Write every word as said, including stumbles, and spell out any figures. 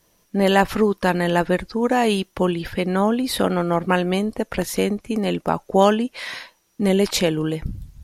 Nella frutta, nella verdura i polifenoli sono normalmente presenti nei vacuoli nelle cellule.